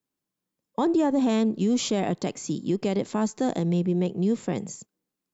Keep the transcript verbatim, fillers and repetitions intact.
On the other hand you share a taxi, you get it faster and maybe make new friends.